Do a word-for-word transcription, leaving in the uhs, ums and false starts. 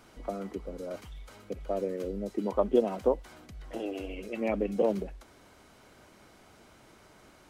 avanti per, per fare un ottimo campionato, e, e ne ha ben donde.